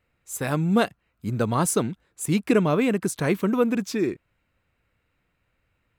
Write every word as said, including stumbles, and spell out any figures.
செம்ம! இந்த மாசம் சீக்கிரமாவே எனக்கு ஸ்டைஃபண்ட் வந்திருச்சு.